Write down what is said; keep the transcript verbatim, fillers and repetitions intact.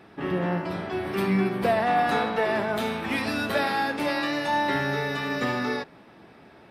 You bow down, you bow